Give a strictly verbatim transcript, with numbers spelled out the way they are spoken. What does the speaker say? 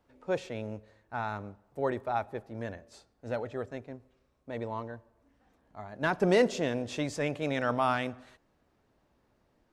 pushing um, forty-five, fifty minutes. Is that what you were thinking? Maybe longer? All right. Not to mention, she's thinking in her mind,